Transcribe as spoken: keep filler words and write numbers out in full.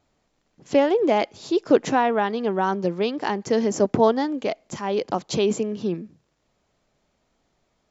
failing that he could try running around the rink until his opponent get tired of chasing him